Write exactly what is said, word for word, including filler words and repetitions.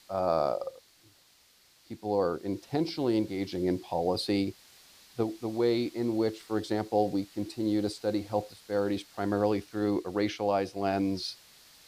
uh, people are intentionally engaging in policy, the, the way in which, for example, we continue to study health disparities primarily through a racialized lens,